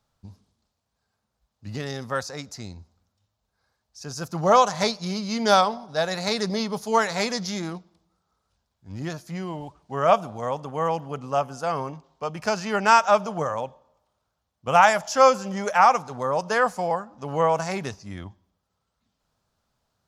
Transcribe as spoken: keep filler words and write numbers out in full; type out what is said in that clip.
Beginning in verse eighteen. It says, if the world hate ye, you know that it hated me before it hated you. And if you were of the world, the world would love his own. But because you are not of the world, but I have chosen you out of the world, therefore the world hateth you.